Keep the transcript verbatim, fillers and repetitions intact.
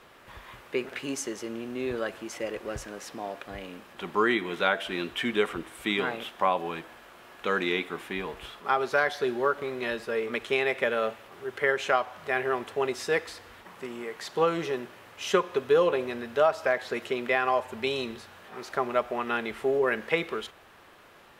big pieces, and you knew, like you said, it wasn't a small plane. Debris was actually in two different fields, right. Probably thirty acre fields. I was actually working as a mechanic at a repair shop down here on twenty-six. The explosion shook the building, and the dust actually came down off the beams. It was coming up on ninety-four and papers.